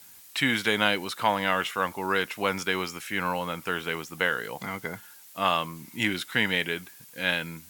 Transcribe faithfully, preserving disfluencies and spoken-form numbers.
Tuesday night was calling hours for Uncle Rich. Wednesday was the funeral, and then Thursday was the burial. Okay. Um, he was cremated, and